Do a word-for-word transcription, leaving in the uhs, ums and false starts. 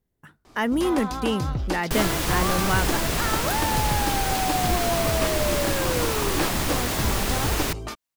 Aminuddin Ladan Salon Waƙa.